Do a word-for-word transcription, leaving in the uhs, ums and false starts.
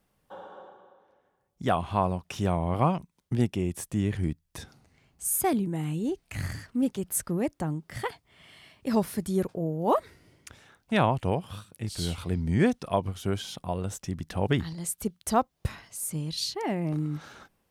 Ja, hallo Chiara, wie geht's dir heute? Salut Mike, mir geht's gut, danke. Ich hoffe dir auch. Ja, doch. Ich bin ein bisschen müde, aber sonst alles tippitoppi. Alles tipptopp, sehr schön.